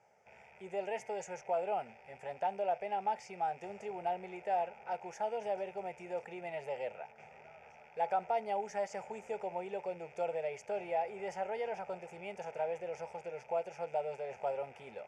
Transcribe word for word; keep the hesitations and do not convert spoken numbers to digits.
y del resto de su escuadrón, enfrentando la pena máxima ante un tribunal militar, acusados de haber cometido crímenes de guerra. La campaña usa ese juicio como hilo conductor de la historia y desarrolla los acontecimientos a través de los ojos de los cuatro soldados del Escuadrón Kilo.